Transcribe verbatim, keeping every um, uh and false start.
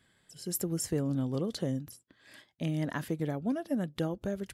The sister was feeling a little tense, and I figured I wanted an adult beverage,